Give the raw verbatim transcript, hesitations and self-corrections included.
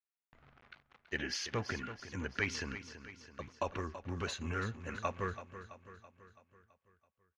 It is spoken in the basin of Upper Rubas Nur and Upper